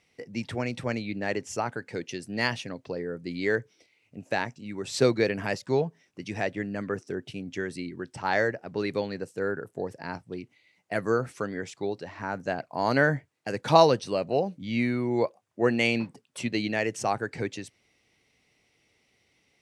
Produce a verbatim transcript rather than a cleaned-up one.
the twenty twenty United Soccer Coaches National Player of the Year. In fact, you were so good in high school that you had your number thirteen jersey retired. I believe only the third or fourth athlete ever from your school to have that honor. At the college level, you were named to the United Soccer Coaches